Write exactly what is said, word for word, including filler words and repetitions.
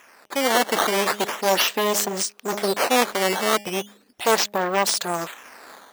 Choreography includes faces looking careful and happy, passed by Rostov.